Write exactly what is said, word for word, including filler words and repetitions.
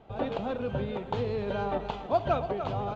घर भी तेरा हो कभी